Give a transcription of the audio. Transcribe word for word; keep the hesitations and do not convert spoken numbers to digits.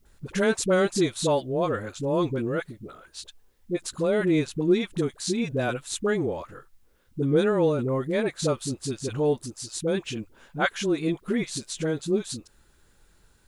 The transparency of salt water has long been recognized. Its clarity is believed to exceed that of spring water. The mineral and organic substances it holds in suspension actually increase its translucence.